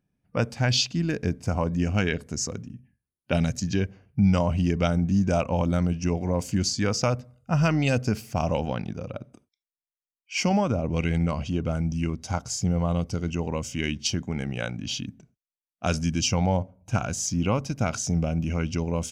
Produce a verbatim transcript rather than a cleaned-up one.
و تشکیل اتحادیه‌های اقتصادی. در نتیجه ناحیه بندی در عالم جغرافی و سیاست اهمیت فراوانی دارد. شما درباره ناحیه بندی و تقسیم مناطق جغرافیایی چگونه می‌اندیشید؟ از دید شما تأثیرات تقسیم بندی‌های جغرافی